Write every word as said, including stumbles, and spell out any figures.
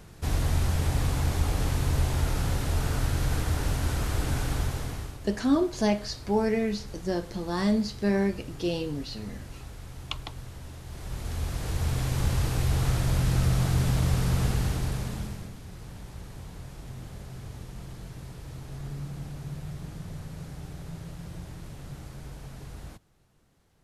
The complex borders the Pilanesberg Game Reserve.